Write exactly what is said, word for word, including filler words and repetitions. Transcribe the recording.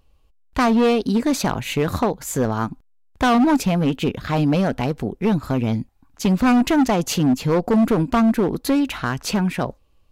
大约一个小时后死亡。到目前为止还没有逮捕任何人，警方正在请求公众帮助追查枪手。